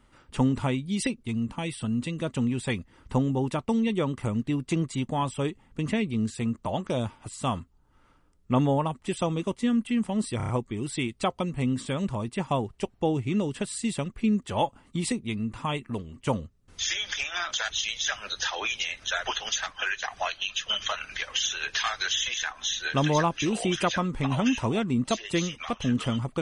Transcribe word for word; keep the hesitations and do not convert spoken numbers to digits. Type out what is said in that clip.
重提意識形態純正嘅重要性，同毛澤東一樣強調政治掛帥，並且形成黨嘅核心。林和立接受美國之音專訪時候表示，習近平上台之後，逐步顯露出思想偏左、意識形態濃重。習近平在執政的頭一年，在不同場合的講話已經充分表示他的思想是。林和立表示，習近平響頭一年執政不同場合嘅